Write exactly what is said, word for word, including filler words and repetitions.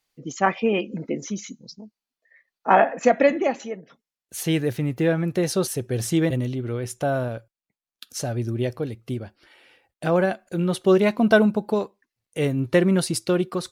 aprendizaje intensísimos, ¿no? Ah, se aprende haciendo. Sí, definitivamente eso se percibe en el libro, esta sabiduría colectiva. Ahora, ¿nos podría contar un poco en términos históricos